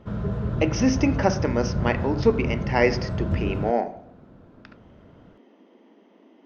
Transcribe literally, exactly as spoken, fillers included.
Existing customers might also be enticed to pay more.